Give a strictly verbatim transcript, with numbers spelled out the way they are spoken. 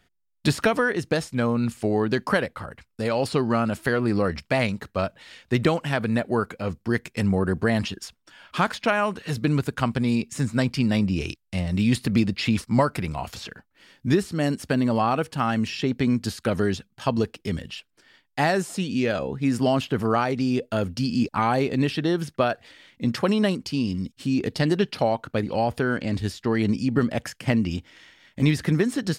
Discover is best known for their credit card. They also run a fairly large bank, but they don't have a network of brick-and-mortar branches. Hochschild has been with the company since nineteen ninety-eight, and he used to be the chief marketing officer. This meant spending a lot of time shaping Discover's public image. As C E O, he's launched a variety of D E I initiatives, but in twenty nineteen, he attended a talk by the author and historian Ibram X. Kendi, and he was convinced that